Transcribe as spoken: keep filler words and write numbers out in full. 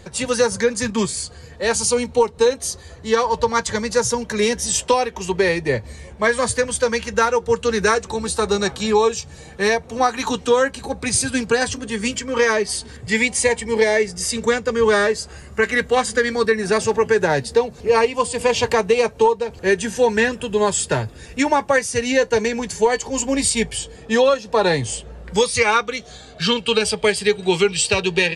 Ativas e as grandes indústrias. Essas são importantes e automaticamente já são clientes históricos do B R D E. Mas nós temos também que dar a oportunidade, como está dando aqui hoje, é, para um agricultor que precisa do empréstimo de vinte mil reais, de vinte e sete mil reais, de cinquenta mil reais, para que ele possa também modernizar a sua propriedade. Então, aí você fecha a cadeia toda é, de fomento do nosso estado. E uma parceria também muito forte com os municípios. E hoje, Paranhos, você abre, junto dessa parceria com o governo do estado e o B R D E,